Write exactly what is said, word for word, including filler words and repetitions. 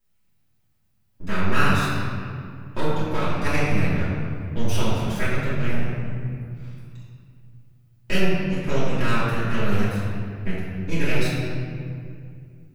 Daarnaast ook de kwaliteit nemen om zo goed verder te brengen. En die coördinator willen het met iedereen